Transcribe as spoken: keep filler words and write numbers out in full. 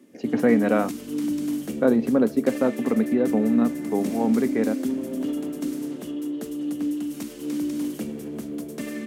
La chica está adinerada. Claro, y encima la chica estaba comprometida con, una, con un hombre que era